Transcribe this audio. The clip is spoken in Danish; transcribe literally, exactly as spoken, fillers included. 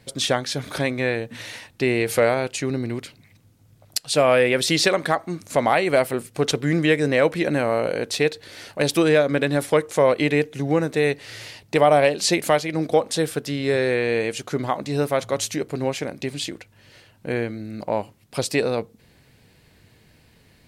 en chance omkring øh, det fyrre tyvende minut. Så øh, jeg vil sige, selvom kampen for mig i hvert fald på tribunen virkede nervepirrende og øh, tæt, og jeg stod her med den her frygt for et et lurerne, det, det var der reelt set faktisk ikke nogen grund til, fordi øh, F C København, de havde faktisk godt styr på Nordsjælland defensivt, øh, og præsterede